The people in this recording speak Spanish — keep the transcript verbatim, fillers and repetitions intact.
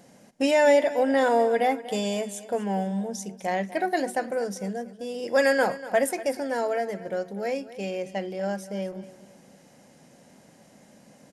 Fui a ver una obra que es como un musical, creo que la están produciendo aquí. Bueno, no, parece que es una obra de Broadway que salió hace un...